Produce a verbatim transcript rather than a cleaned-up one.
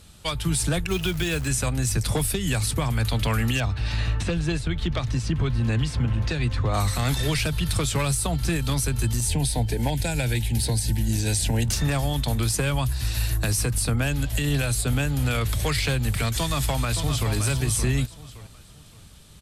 Bonjour à tous, l'Aglo deux B a décerné ses trophées hier soir, mettant en lumière celles et ceux qui participent au dynamisme du territoire. Un gros chapitre sur la santé dans cette édition santé mentale avec une sensibilisation itinérante en Deux-Sèvres cette semaine et la semaine prochaine. Et puis un temps d'information sur les A V C.